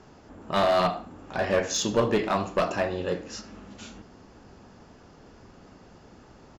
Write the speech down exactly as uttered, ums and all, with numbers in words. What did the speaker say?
Uh, I have super big arms but tiny legs.